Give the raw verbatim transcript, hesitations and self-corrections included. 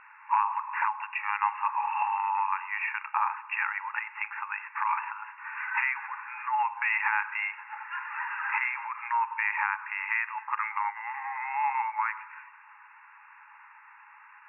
I wouldn't help the tune on for... Oh, you should ask Jerry what he thinks of these prices. He would not be happy. He would not be happy. He'd look at him going, oh, like...